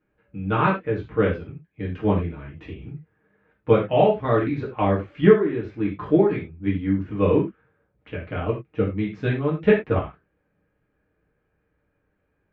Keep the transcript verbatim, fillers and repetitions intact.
not as present in twenty nineteen, but all parties are furiously courting the youth vote. Check out Jagmeet Singh on TikTok.